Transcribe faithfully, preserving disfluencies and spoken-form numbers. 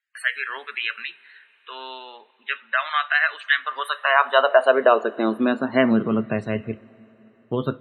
SIP रोक दी अपनी, तो जब डाउन आता है उस टाइम पर हो सकता है आप ज़्यादा पैसा भी डाल सकते हैं उसमें, ऐसा है मुझे को लगता है शायद, फिर हो सकता है।